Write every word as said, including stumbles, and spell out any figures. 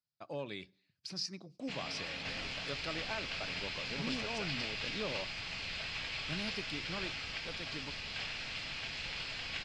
oli sellaisia niinku kuvaseeneitä, jotka oli älppärin kokoisia. Niin on muuten. Joo. Ja ne jotenkin, ne oli jotenkin,